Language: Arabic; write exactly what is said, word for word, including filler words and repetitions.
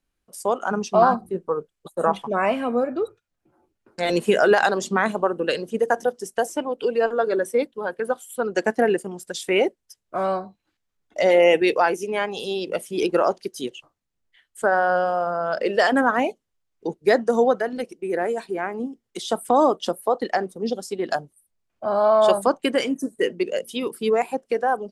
اطفال انا مش معاها اه، كتير برضه مش بصراحه. معاها برضو. يعني في، لا انا مش معاها برضه، لان في دكاتره بتستسهل وتقول يلا جلسات وهكذا، خصوصا الدكاتره اللي في المستشفيات. اه. آه بيبقوا عايزين يعني ايه، يبقى في اجراءات كتير. فاللي انا معاه وبجد هو ده اللي بيريح، يعني الشفاط، شفاط الانف مش غسيل الانف. اه. شفاط كده، انت بت- بيبقى في في واحد كده